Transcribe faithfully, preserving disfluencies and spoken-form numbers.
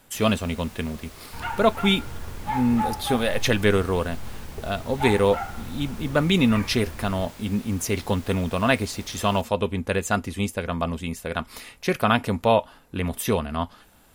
sono i contenuti. Però qui mh, c'è il vero errore. Uh, ovvero i, i bambini non cercano in, in sé il contenuto, non è che se ci sono foto più interessanti su Instagram vanno su Instagram, cercano anche un po' l'emozione, no?